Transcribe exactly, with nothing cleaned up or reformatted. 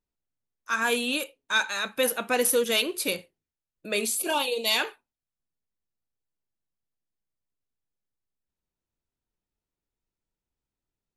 Aí a- a pe- apareceu gente. Meio estranho, né?